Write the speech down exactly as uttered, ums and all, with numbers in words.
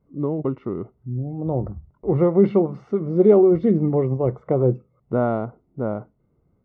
Ну, большую. Ну, много. Уже вышел в зрелую жизнь, можно так сказать. Да, да.